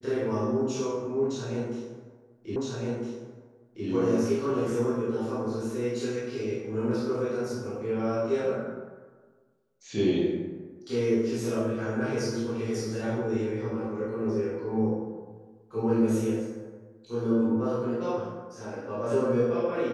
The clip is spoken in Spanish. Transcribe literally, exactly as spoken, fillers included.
Tengo a mucho, mucha gente, y mucha gente. Y por eso es que con él se volvió tan famoso este hecho de que uno no es profeta en su propia tierra, que, que se lo aplicaron a Jesús porque Jesús era judío y jamás lo reconocieron como, como el Mesías. Pues lo mismo pasó con el Papa. O sea, el Papa se volvió el Papa y